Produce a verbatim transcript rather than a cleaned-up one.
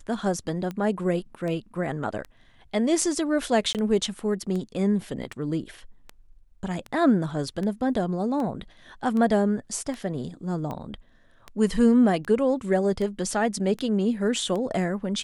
the husband of my great-great-grandmother, and this is a reflection which affords me infinite relief. But I am the husband of Madame Lalande, of Madame Stephanie Lalande, with whom my good old relative, besides making me her sole heir when she